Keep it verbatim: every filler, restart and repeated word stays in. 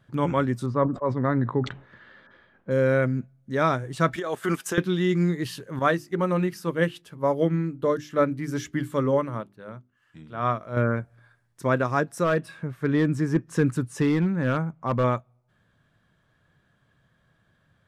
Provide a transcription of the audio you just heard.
Nochmal die Zusammenfassung angeguckt. Ähm, ja, ich habe hier auch fünf Zettel liegen. Ich weiß immer noch nicht so recht, warum Deutschland dieses Spiel verloren hat. Ja. Mhm. Klar, äh, zweite Halbzeit verlieren sie siebzehn zu zehn, ja, aber